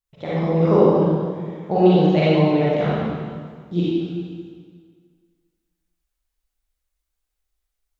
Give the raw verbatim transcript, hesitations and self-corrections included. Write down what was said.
kondition och minst en gång i veckan gym.